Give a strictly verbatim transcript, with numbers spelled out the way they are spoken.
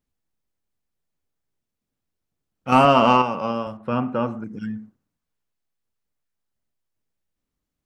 اه اه اه فهمت قصدك، ايوه.